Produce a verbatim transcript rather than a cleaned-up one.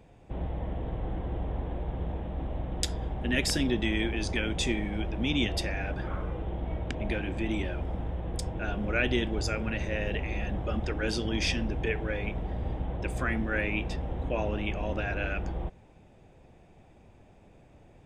The next thing to do is go to the media tab and go to video. Um, what I did was I went ahead and bumped the resolution, the bit rate, the frame rate, quality, all that up.